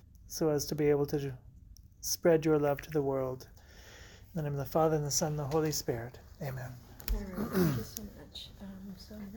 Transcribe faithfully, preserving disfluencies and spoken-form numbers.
so as to be able to spread your love to the world. In the name of the Father, and the Son, and the Holy Spirit. Amen. All right. Thank you so much. Um, so